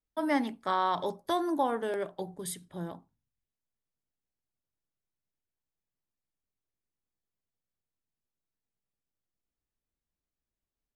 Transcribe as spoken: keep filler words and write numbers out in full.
처음이니까 어떤 거를 얻고 싶어요?